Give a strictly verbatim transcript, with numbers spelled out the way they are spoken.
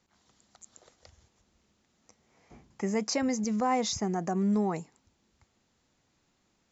ты зачем издеваешься надо мной